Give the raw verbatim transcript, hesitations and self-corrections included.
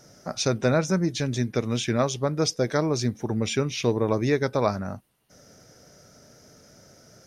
Centenars de mitjans internacionals van destacar les informacions sobre la via catalana.